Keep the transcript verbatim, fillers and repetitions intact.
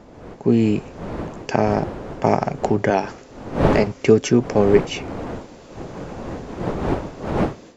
Kuih Tapak Kuda and Teochew Porridge